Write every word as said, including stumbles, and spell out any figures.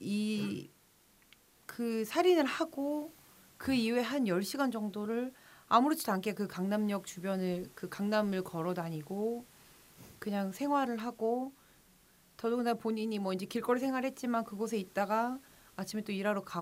이 그 살인을 하고 그 이후에 한 열 시간 정도를 아무렇지도 않게 그 강남역 주변을 그 강남을 걸어 다니고 그냥 생활을 하고 더더군다나 본인이 뭐 이제 길거리 생활했지만 그곳에 있다가 아침에 또 일하러 가고